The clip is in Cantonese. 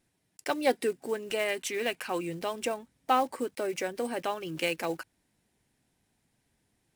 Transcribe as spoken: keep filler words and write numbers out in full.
今日奪冠嘅主力球員當中，包括隊長都係當年嘅舊